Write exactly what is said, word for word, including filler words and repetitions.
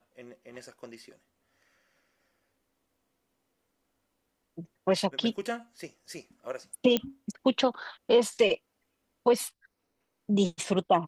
en, en esas condiciones. Pues aquí. ¿Me escucha? Sí, sí, ahora sí. Sí, escucho. Este, pues disfrutar.